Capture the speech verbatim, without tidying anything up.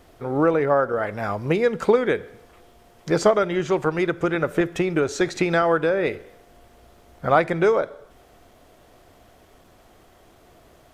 really hard right now, me included. It's not unusual for me to put in a fifteen to a sixteen hour day, and I can do it.